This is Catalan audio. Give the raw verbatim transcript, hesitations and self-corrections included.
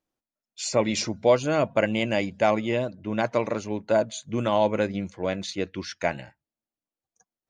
Se li suposa aprenent a Itàlia donat els resultats d'una obra d'influència toscana.